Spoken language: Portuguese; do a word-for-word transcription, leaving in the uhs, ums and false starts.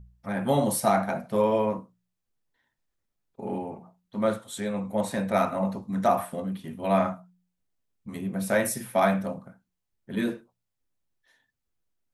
É, vamos almoçar, cara. Tô, tô, tô mais conseguindo me concentrar, não. Tô com muita fome aqui. Vou lá comer. Mas sai se fala então, cara. Beleza?